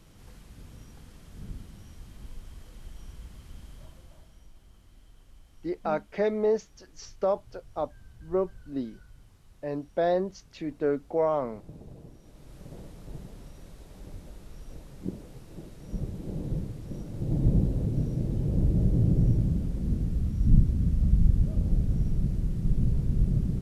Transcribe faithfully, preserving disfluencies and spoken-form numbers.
The alchemist stopped abruptly and bent to the ground.